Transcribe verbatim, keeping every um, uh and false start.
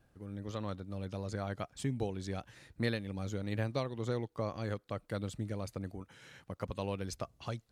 Kun niin kuin sanoit, että ne oli tällaisia aika symbolisia mielenilmaisuja, niiden tarkoitus ei ollutkaan aiheuttaa käytännössä minkälaista niin kuin vaikkapa taloudellista haittaa